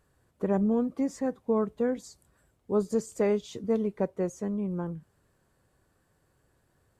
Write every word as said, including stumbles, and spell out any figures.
Tramonti's headquarters was the Stage Delicatessen in Manhattan.